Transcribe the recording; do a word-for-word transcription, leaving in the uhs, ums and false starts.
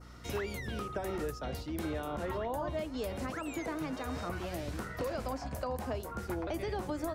这一季当地的沙西米啊，还有我的野菜，他们就在汉江旁边而已，所有东西都可以做。哎，这个不错，